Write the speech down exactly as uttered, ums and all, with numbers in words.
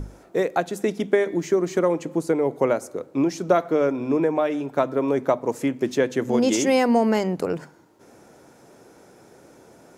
E, aceste echipe ușor, ușor au început să ne ocolească. Nu știu dacă nu ne mai încadrăm noi ca profil pe ceea ce vor Nici ei. Nici nu e momentul.